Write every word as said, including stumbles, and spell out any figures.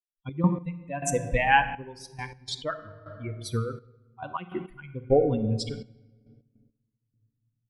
I don't think that's a bad little snack to start with, he observed. I like your kind of bowling, mister.